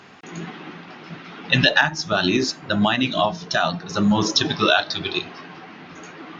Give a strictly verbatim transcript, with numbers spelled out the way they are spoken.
In the Axe valleys, the mining of talc is the most typical activity.